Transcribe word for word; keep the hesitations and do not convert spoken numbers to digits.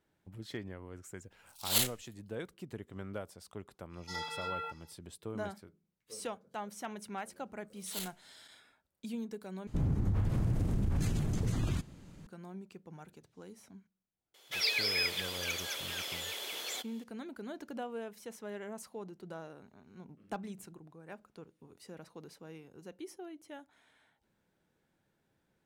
Обучение будет, кстати. А они вообще дают какие-то рекомендации, сколько там нужно иксовать там, от себестоимости? Да. Все, там вся математика прописана. Юнит экономики. Экономики по маркетплейсам. Юнит экономика, ну это когда вы все свои расходы туда, ну, таблица, грубо говоря, в которой вы все расходы свои записываете.